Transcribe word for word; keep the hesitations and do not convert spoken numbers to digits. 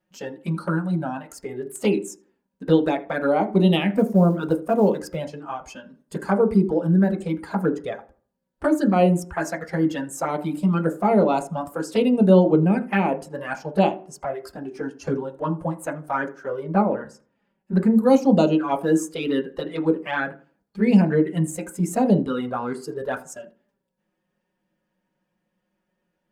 in currently non-expanded states. The Build Back Better Act would enact a form of the federal expansion option to cover people in the Medicaid coverage gap. President Biden's press secretary Jen Psaki came under fire last month for stating the bill would not add to the national debt, despite expenditures totaling one point seven five trillion dollars. And the Congressional Budget Office stated that it would add three hundred sixty-seven billion dollars to the deficit.